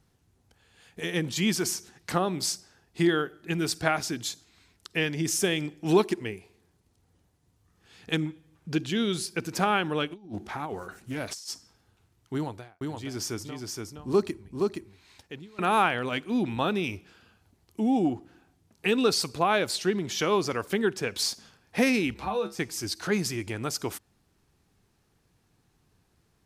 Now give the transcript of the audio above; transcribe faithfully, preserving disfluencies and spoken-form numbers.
And Jesus comes here in this passage and he's saying, look at me. And the Jews at the time were like, ooh, power. Yes. We want that. We want Jesus that. says, no. Jesus says, no, look at me. Look at me. And you and I are like, ooh, money. Ooh, endless supply of streaming shows at our fingertips. Hey, politics is crazy again. Let's go.